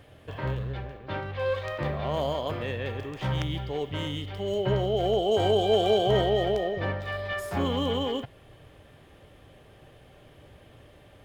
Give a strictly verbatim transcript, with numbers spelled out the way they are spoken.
やめる人々を